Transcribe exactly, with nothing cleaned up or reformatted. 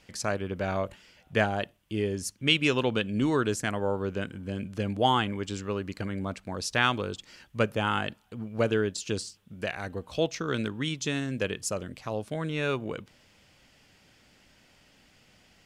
excited about that is maybe a little bit newer to Santa Barbara than, than, than wine, which is really becoming much more established, but that whether it's just the agriculture in the region, that it's Southern California,